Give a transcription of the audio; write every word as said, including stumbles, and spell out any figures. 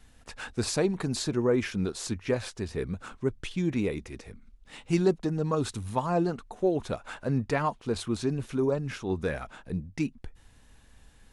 The same consideration that suggested him repudiated him. He lived in the most violent quarter, and doubtless was influential there, and deep